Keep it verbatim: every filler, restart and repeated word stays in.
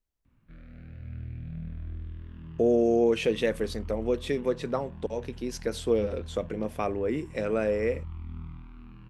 Poxa, Jefferson, então vou te, vou te dar um toque que isso que a sua, sua prima falou aí, ela é